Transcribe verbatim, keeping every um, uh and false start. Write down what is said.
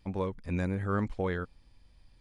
envelope and then her employer